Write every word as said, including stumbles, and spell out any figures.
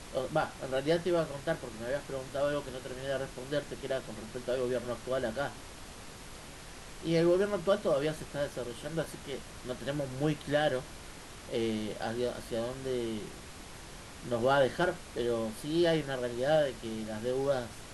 Va, en realidad te iba a contar porque me habías preguntado algo que no terminé de responderte, que era con respecto al gobierno actual acá. Y el gobierno actual todavía se está desarrollando, así que no tenemos muy claro eh, hacia, hacia dónde nos va a dejar, pero sí hay una realidad de que las deudas